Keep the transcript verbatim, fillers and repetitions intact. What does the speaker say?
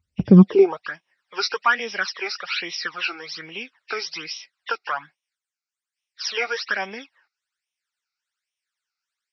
этого климата выступали из растрескавшейся выжженной земли то здесь, то там. С левой стороны